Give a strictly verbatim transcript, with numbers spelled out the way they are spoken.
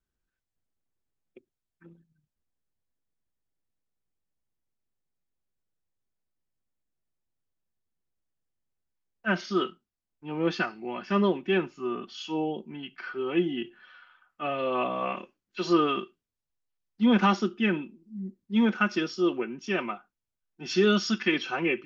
但是你有没有想过，像这种电子书，你可以，呃，就是因为它是电，因为它其实是文件嘛，你其实是可以传给